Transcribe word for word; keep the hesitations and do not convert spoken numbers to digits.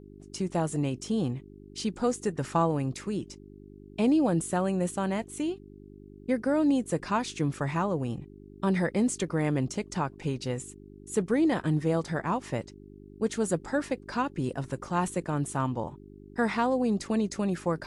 two thousand eighteen, she posted the following tweet. "Anyone selling this on Etsy? Your girl needs a costume for Halloween." On her Instagram and TikTok pages, Sabrina unveiled her outfit, which was a perfect copy of the classic ensemble. Her Halloween twenty twenty-four